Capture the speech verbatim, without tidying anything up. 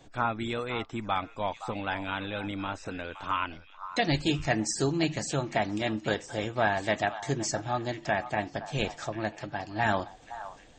ข่าว วี โอ เอ ที่บางกอกส่งรายงานเรื่องนี้มาเสนอทานเจ้าหน้าที่ขั้นสูงในกระทรวงการเงินเปิดเผยว่าระดับทุนสำรองเงินตราต่างประเทศของรัฐบาลลาว